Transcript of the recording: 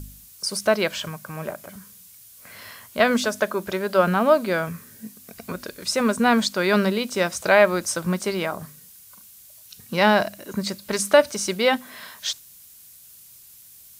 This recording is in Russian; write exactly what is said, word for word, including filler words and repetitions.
с устаревшим аккумулятором. Я вам сейчас такую приведу аналогию. Вот все мы знаем, что ионы лития встраиваются в материал. Я, значит, представьте себе,